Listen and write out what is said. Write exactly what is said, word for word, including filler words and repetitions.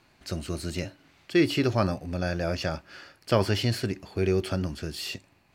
正说之见。这一期的话呢，我们来聊一下造车新势力回流传统车企。